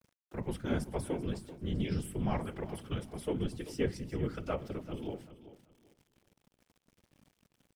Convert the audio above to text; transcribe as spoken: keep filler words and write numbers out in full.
Пропускная способность не ниже суммарной пропускной способности всех сетевых адаптеров узлов.